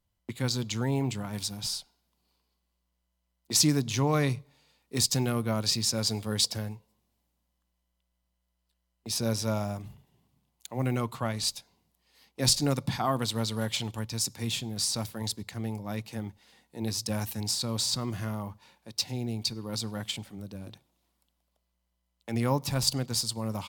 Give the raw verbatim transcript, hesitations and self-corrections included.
because a dream drives us. You see, the joy is to know God, as he says in verse ten. He says, uh, I want to know Christ. Yes, to know the power of his resurrection, participation in his sufferings, becoming like him in his death, and so somehow attaining to the resurrection from the dead. In the Old Testament, this is one of the